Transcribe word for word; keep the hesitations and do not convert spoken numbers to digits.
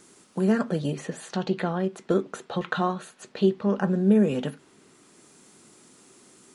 without the use of study guides, books, podcasts, people, and the myriad of